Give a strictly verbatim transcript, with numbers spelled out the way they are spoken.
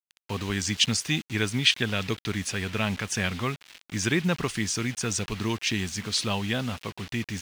O dvojezičnosti je razmišljala doktorica Jadranka Cergol, izredna profesorica za področje jezikoslovja na Fakulteti